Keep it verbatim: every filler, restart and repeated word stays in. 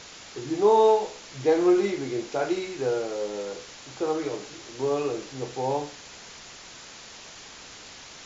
You know, generally we can study the economic of the world and Singapore